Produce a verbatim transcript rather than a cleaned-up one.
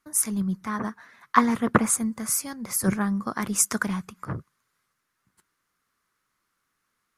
se limitaba a la representación de su rango aristocrático.